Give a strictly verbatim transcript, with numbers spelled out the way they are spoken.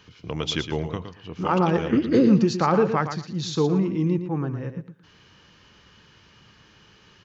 når man siger bunker? Så nej, nej. Det startede faktisk i Sony inde på Manhattan.